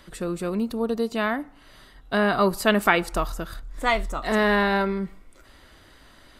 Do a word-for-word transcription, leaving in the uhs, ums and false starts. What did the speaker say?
Ik sowieso niet worden dit jaar. Uh, oh, het zijn er vijfentachtig. vijfentachtig. Um,